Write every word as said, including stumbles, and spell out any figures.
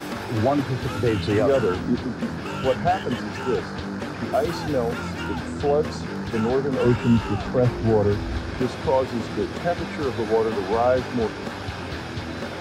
One precipitates the other. other. What happens is this. The ice melts, it floods the northern oceans with fresh water. This causes the temperature of the water to rise more